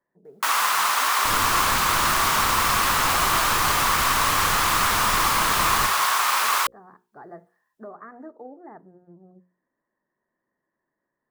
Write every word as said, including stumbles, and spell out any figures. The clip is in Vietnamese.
Gọi là đồ ăn, thức uống là